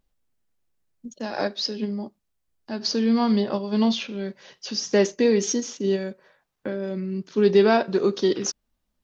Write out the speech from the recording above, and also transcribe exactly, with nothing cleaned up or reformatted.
Ça, absolument. Absolument, mais en revenant sur, euh, sur cet aspect aussi, c'est euh, euh, pour le débat de, OK, est-ce